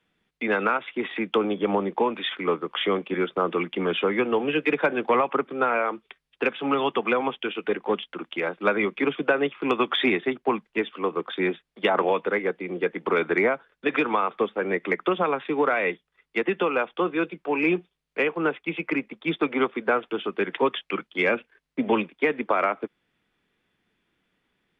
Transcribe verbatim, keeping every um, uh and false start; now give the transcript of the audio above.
την ανάσχεση των ηγεμονικών της φιλοδοξιών, κυρίως στην Ανατολική Μεσόγειο, νομίζω, κύριε Χατζηνικολάου, πρέπει να στρέψουμε λίγο το βλέμμα στο εσωτερικό της Τουρκίας. Δηλαδή, ο κύριος Φιντάν έχει φιλοδοξίες, έχει πολιτικές φιλοδοξίες για αργότερα, για την, για την Προεδρία. Δεν ξέρουμε αν αυτός θα είναι εκλεκτός, αλλά σίγουρα έχει. Γιατί το λέω αυτό? Διότι πολλοί έχουν ασκήσει κριτική στον κύριο Φιντάν στο εσωτερικό της Τουρκίας, την πολιτική αντιπαράθεση.